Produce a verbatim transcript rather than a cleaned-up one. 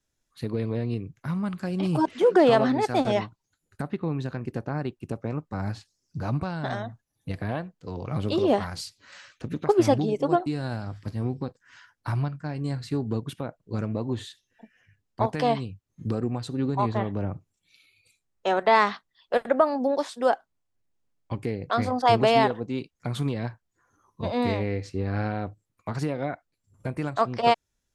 Saya goyang-goyangin, aman kah ini? Eh, kuat juga ya magnetnya ya. Tapi kalau misalkan kita tarik, kita pengen lepas, gampang. Uh-uh. Ya kan? Tuh, langsung iya. lepas. Tapi pas nyambung gitu, kuat dia, pas nyambung kuat. Aman kah ini Axiom? Bagus Pak, barang bagus. Paten okay. ini, baru masuk juga okay. nih sama barang. Ya udah, ya udah Bang, bungkus dua. Oke. Okay. Langsung okay. saya bungkus bayar. Dia, berarti langsung ya. Oke, okay, mm-hmm. siap. Makasih ya Kak. Nanti langsung. Oke. Okay.